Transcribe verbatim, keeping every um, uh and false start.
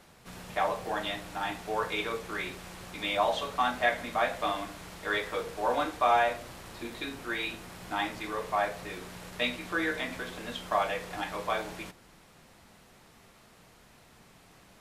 California nine four eight oh three. You may also contact me by phone, area code four one five, two two three, nine zero five two. Thank you for your interest in this product, and I hope I will be